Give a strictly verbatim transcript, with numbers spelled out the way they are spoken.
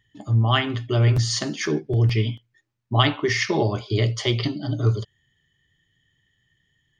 A mind-blowing sensual orgy, Mike was sure he had taken an overdose.